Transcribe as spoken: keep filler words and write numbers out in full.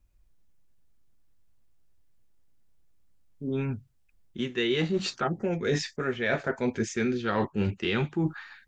Sim. E daí a gente está com esse projeto acontecendo já há algum tempo.